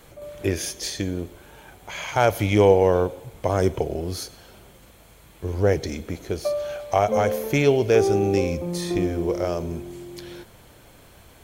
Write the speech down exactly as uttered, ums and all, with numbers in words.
is to have your Bibles ready, because I, I feel there's a need to um,